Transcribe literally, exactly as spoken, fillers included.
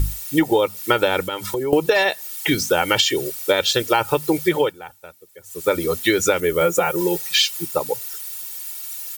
nyugodt mederben folyó, de küzdelmes jó versenyt láthattunk. Ti hogy láttátok ezt az Elliott győzelmével záruló kis futamot?